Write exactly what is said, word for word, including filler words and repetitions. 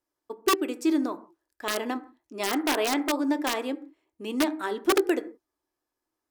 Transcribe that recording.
തൊപ്പി പിടിച്ചിരുന്നോ, കാരണം ഞാൻ പറയാൻ പോകുന്ന കാര്യം നിന്നെ അത്ഭുതപ്പെടും.